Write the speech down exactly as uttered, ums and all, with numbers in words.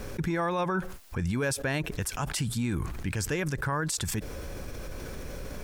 A P R lover? With U S Bank, it's up to you because they have the cards to fit